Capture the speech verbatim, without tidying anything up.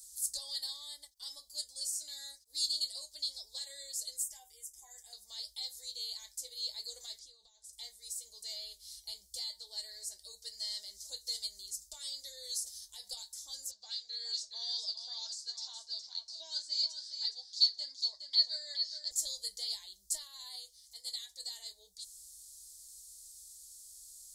What's going on? I'm a good listener. Reading and opening letters and stuff is part of my everyday activity. I go to my P O box every single day and get the letters and open them and put them in these binders. I've got tons of binders all across the top of my closet. I will keep them forever until the day I die, and then after that I will be